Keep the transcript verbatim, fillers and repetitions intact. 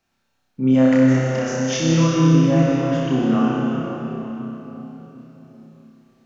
Miajn sentas ĉiujn miajn postulojn.